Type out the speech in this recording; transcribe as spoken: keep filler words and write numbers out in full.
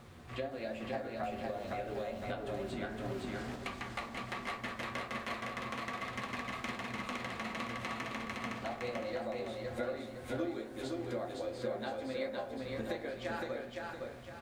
Generally, I should generally I should have it the other way, not towards here, towards here. Not being on the air, very fluid, fluid, dark, so not too many air, not too many air. The thicker the chocolate.